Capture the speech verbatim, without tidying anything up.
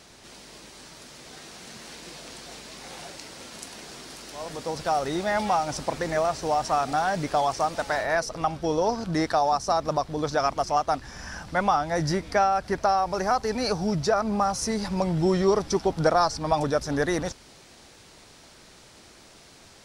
Betul sekali, memang seperti inilah suasana di kawasan T P S enam puluh di kawasan Lebak Bulus, Jakarta Selatan. Memang jika kita melihat ini hujan masih mengguyur cukup deras. Memang hujan sendiri ini